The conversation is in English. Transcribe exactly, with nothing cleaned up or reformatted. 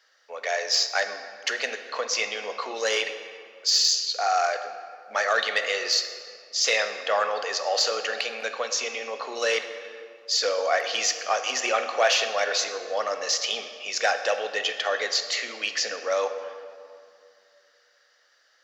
Well, guys, I'm drinking the Quincy Enunwa Kool-Aid. Uh, my argument is Sam Darnold is also drinking the Quincy Enunwa Kool-Aid. So uh, he's uh, he's the unquestioned wide receiver one on this team. He's got double-digit targets two weeks in a row.